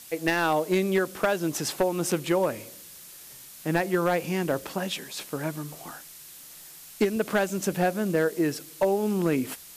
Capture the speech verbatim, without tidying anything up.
Right now, in your presence is fullness of joy. And at your right hand are pleasures forevermore. In the presence of heaven, there is only